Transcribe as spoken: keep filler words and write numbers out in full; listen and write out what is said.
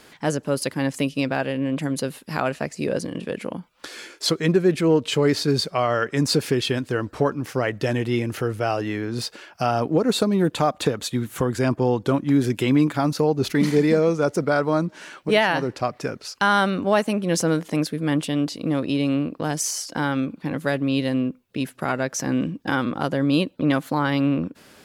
as opposed to kind of thinking about it in terms of how it affects you as an individual? So individual choices are insufficient. They're important for identity and for values. Uh, what are some of your top tips? You, for example, don't use a gaming console to stream videos. That's a bad one. What yeah. are some other top tips? Um, well, I think, you know, some of the things we've mentioned, you know, eating less um, kind of red meat and beef products and um, other meat, you know, flying